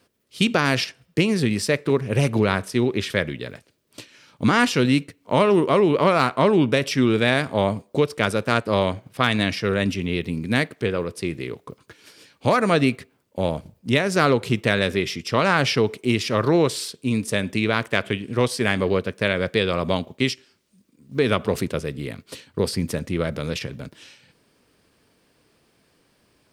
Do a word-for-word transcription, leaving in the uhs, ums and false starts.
hibás pénzügyi szektor reguláció és felügyelet. A második, alul, alul, alul becsülve a kockázatát a financial engineeringnek, például a cé dé ó-knak. Harmadik, a jelzáloghitelezési csalások és a rossz incentívák, tehát hogy rossz irányba voltak terelve például a bankok is, például a profit az egy ilyen rossz incentíva ebben az esetben.